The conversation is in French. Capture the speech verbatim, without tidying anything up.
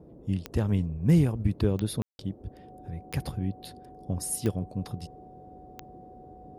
Il termine meilleur buteur de son équipe avec quatre buts en six rencontres disputées.